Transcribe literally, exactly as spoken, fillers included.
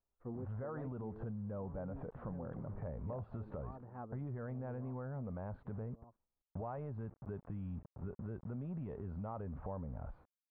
from which very little to no benefit from wearing them. Okay, most of the studies. Are you hearing that anywhere on the mask debate? Why is it that the, the, the, the media is not informing us?